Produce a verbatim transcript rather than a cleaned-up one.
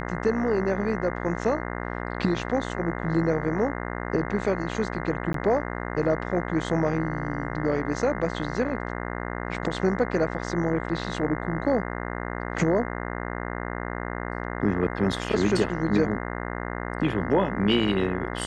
t'es tellement énervé d'apprendre ça que je pense sur le coup de l'énervement, elle peut faire des choses qu'elle calcule pas. Elle apprend que son mari lui arrivait ça, bastos direct. Je pense même pas qu'elle a forcément réfléchi sur le coup ou quoi. Tu vois? Je vois pas ce que tu veux dire. Ce que je veux dire. Mais bon, si je vois, mais euh,